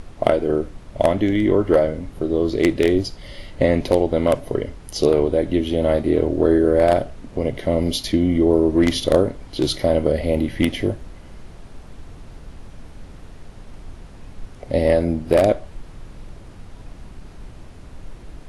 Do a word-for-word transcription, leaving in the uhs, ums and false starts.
either on duty or driving for those eight days and total them up for you. So that gives you an idea of where you're at when it comes to your restart. Just kind of a handy feature. And that